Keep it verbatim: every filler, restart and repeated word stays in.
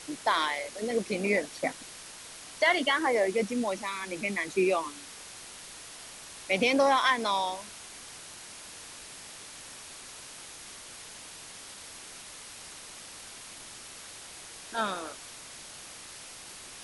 很大哎、欸，那个频率很强。家里刚好有一个筋膜枪啊，你可以拿去用啊，每天都要按哦。嗯。